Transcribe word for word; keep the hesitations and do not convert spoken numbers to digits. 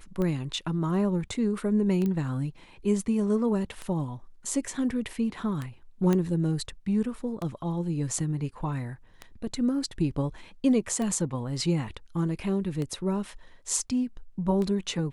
branch a mile or two from the main valley is the Illilouette Fall, six hundred feet high, one of the most beautiful of all the Yosemite Choir, but to most people inaccessible as yet on account of its rough, steep, boulder-choked